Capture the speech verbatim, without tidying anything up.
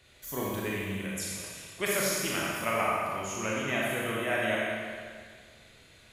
fronte dell'immigrazione. Questa settimana, fra l'altro, sulla linea ferroviaria